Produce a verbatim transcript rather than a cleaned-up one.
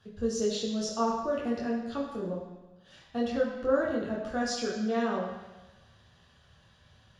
position was awkward and uncomfortable, and her burden oppressed her now.